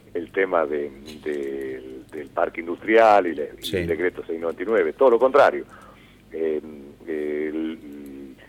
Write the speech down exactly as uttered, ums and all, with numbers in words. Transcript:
el tema de, de, del parque industrial y, le, sí. y el decreto seiscientos noventa y nueve, todo lo contrario. Eh, el,